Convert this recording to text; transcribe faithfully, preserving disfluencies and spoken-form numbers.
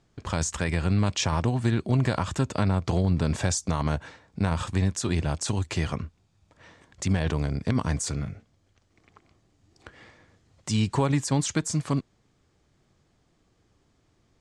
Preisträgerin Machado will ungeachtet einer drohenden Festnahme nach Venezuela zurückkehren. Die Meldungen im Einzelnen. Die Koalitionsspitzen von